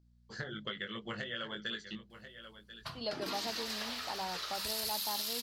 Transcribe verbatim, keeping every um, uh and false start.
cualquier locura y a la vuelta de la esquina. Sí, lo que pasa que a las cuatro de la tarde